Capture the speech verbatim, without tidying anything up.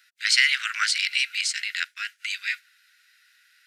Biasanya informasi ini bisa didapat di web